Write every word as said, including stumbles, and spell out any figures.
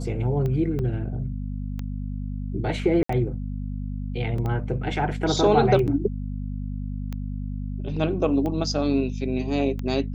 يعني هو جيل آه، مبقاش فيه أي لعيبة، يعني ما تبقاش عارف تلات بس هو أربع نقدر لعيبة. احنا نقدر نقول مثلا في نهاية نهاية